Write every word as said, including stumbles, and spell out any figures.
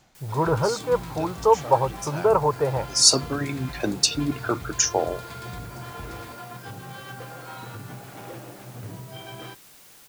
गुड़हल के फूल तो बहुत सुंदर होते हैं। The submarine continued her patrol.